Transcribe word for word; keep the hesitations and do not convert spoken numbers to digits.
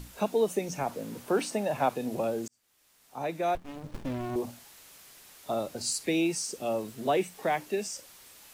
a couple of things happened. The first thing that happened was I got into a, a space of life practice